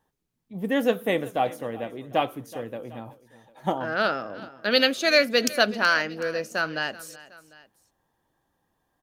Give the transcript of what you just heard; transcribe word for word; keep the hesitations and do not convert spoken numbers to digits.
There's a famous dog story that we dog food story that we know. Um Oh. I mean, I'm sure there's been some times where there's some that's